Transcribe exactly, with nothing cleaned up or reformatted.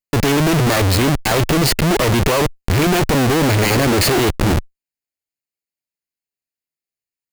Entertainment magazine titles کی editor Hema کنڈو مہرانا میں سے ایک تھی.